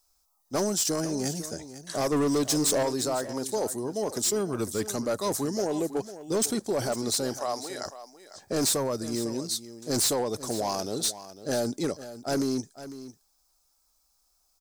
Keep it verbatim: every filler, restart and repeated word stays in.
No one's joining anything. Other religions, all these arguments, well, if we were more conservative, they'd come back. Oh, if we were more liberal, those people are having the same problem we are. And so are the unions, and so are the Kiwanis, and, you know, I mean,